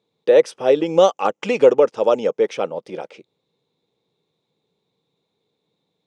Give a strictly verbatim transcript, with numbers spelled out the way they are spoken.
Tax ફાઇલિંગમાં આટલી ગડબડ થવાની અપેક્ષા નહોતી રાખી.